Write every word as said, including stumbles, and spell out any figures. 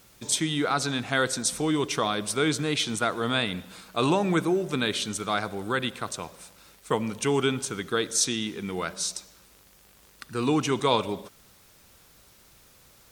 to you as an inheritance for your tribes those nations that remain, along with all the nations that I have already cut off, from the Jordan to the great sea in the west. The Lord your God will